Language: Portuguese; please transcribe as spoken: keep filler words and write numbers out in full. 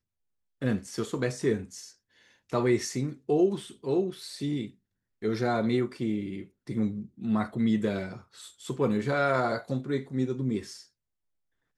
Antes, se eu soubesse antes, talvez sim, ou, ou se eu já meio que tenho uma comida, supondo, eu já comprei comida do mês.